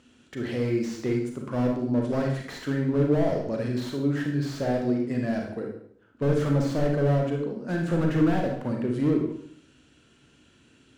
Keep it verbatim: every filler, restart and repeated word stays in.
Duhay states the problem of life extremely well, but his solution is sadly inadequate, both from a psychological and from a dramatic point of view.